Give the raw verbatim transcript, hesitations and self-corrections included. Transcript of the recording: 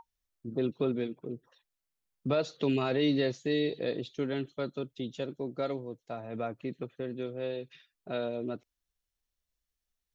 बिल्कुल बिल्कुल। बस तुम्हारे ही जैसे स्टूडेंट पर तो टीचर को गर्व होता है, बाकी तो फिर जो है अ,